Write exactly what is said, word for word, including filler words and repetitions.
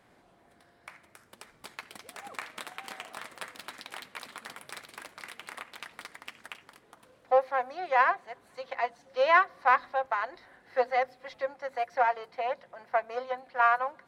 Pro Familia setzt sich als der Fachverband für selbstbestimmte Sexualität und Familienplanung